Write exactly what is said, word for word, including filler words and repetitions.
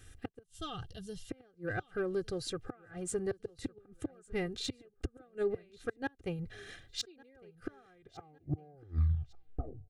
At the thought of the failure of her little surprise and of the two and fourpence she had thrown away for nothing, she nearly cried outright.